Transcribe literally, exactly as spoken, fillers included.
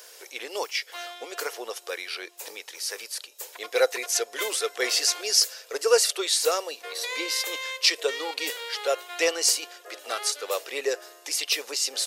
или «Ночь». У микрофона в Париже Дмитрий Савицкий. Императрица блюза Бесси Смис родилась в той самой из песни Чаттануги, штат Теннесси, пятнадцатого апреля тысяча восемьсот